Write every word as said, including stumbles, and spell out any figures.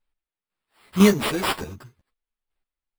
He insisted.